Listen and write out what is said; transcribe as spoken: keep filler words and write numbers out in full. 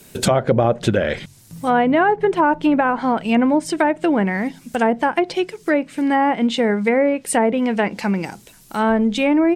to talk about today? Well, I know I've been talking about how animals survive the winter, but I thought I'd take a break from that and share a very exciting event coming up. On January